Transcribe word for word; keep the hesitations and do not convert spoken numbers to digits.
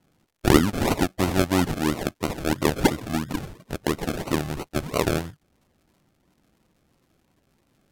Правительство позаботилось о подходящих людях, оплатив стоимость по второй.